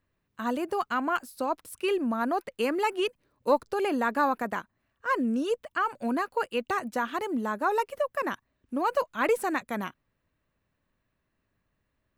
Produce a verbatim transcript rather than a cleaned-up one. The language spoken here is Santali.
ᱟᱞᱮ ᱫᱚ ᱟᱢᱟᱜ ᱥᱚᱯᱷᱴ ᱥᱠᱤᱞ ᱢᱟᱱᱚᱛ ᱮᱢ ᱞᱟᱹᱜᱤᱫ ᱚᱠᱛᱚ ᱞᱮ ᱞᱟᱜᱟᱣ ᱟᱠᱟᱫᱟ, ᱟᱨ ᱱᱤᱛ ᱟᱢ ᱚᱱᱟ ᱠᱚ ᱮᱴᱟᱜ ᱡᱟᱦᱟᱸᱨᱮᱢ ᱞᱟᱜᱟᱣ ᱞᱟᱹᱜᱤᱫᱚᱜ ᱠᱟᱱᱟ ? ᱱᱚᱶᱟ ᱫᱚ ᱟᱹᱲᱤᱥᱟᱱᱟᱜ ᱠᱟᱱᱟ ᱾